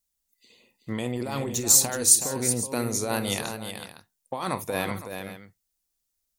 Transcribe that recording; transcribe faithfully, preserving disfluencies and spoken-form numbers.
Many languages are spoken in Tanzania. One of them